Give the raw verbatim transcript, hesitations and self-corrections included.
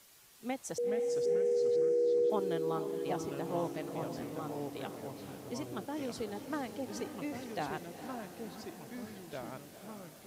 Metsästä, metsästä, metsästä, onnenlanttia, sitä Rogen onnenlanttia. Ja sitten mä tajusin, että mä en keksi yhtään. Mä en keksi yhtään.